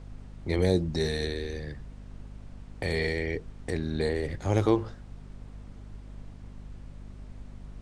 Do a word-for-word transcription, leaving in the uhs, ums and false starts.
جماد آه، آه، ال اقول لك اهو.